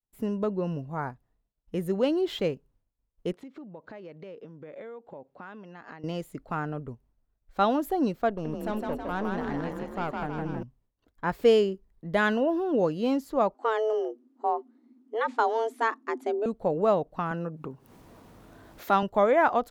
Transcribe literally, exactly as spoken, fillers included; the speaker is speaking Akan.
Tsen bagua mu hɔ a edzi w'enyi hwɛ etifi bɔka yɛ dɛ mbrɛ ɛrekɔ Kwamina Anesi kwan no do. Fa wo nsa nyifa do ntam kɔ Kwamina Anesi kwan no mu. Afei, dan wo ho wɔ Yensu kwan no mu hɔ na fa wo nsa atɛbiri kɔ well kwan no do. Fa nkɔre a